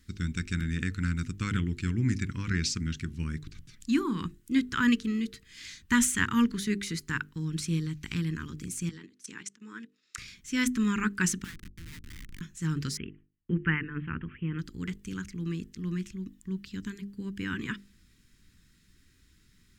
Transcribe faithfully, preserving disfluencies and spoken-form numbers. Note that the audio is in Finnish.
työntekijänä, niin eikö näin näitä taidelukio Lumitin arjessa myöskin vaikutat? Joo, nyt ainakin nyt tässä alkusyksystä on siellä, että eilen aloitin siellä nyt sijaistamaan, sijaistamaan Rakkaissa Paikoissa. Se on tosi upea, me on saatu hienot uudet tilat, Lumit, lumit lukio tänne Kuopioon ja